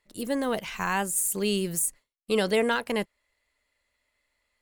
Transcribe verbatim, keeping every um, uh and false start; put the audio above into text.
Even though it has sleeves, you know, they're not going to